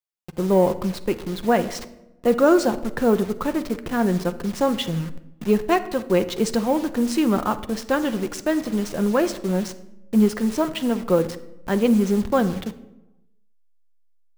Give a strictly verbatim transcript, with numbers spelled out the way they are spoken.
the law of conspicuous waste, there grows up a code of accredited canons of consumption, the effect of which is to hold the consumer up to a standard of expensiveness and wastefulness in his consumption of goods and in his employment of